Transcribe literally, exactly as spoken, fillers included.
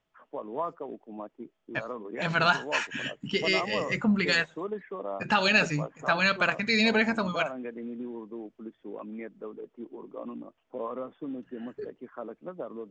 Bueno, waka ukumati. Es verdad. Que, eh, es complicado. Está buena, sí. Está buena. Para gente que tiene pareja está muy buena.